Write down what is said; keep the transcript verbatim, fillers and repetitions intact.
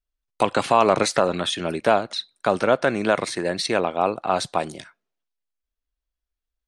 Pel que fa a la resta de nacionalitats, caldrà tenir la residència legal a Espanya.